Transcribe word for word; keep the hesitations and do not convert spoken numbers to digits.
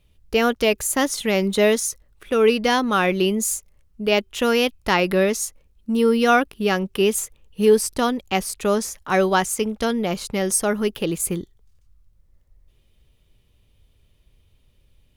তেওঁ Texas Rangers, Florida মাৰ্লিনছ, Detroit Tigers, New York ইয়াঙ্কিছ, Heuston Astros আৰু Washington নেচনেলছৰ হৈ খেলিছিল।